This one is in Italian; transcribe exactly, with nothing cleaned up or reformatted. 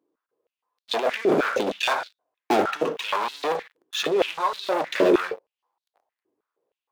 Nella prima partita, in Portogallo, segnò il gol Antonio.